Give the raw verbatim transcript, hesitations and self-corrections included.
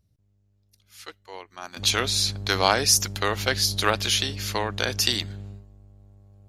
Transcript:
Football managers devise the perfect strategy for their team.